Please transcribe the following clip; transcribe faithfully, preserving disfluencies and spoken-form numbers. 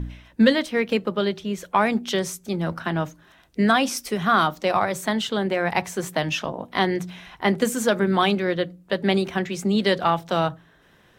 Military capabilities aren't just, you know, kind of nice to have. They are essential and they are existential. And and this is a reminder that, that many countries needed after